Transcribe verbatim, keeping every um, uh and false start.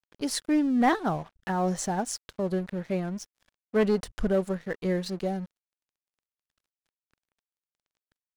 "You scream now?" Alice asked, holding her hands, ready to put over her ears again.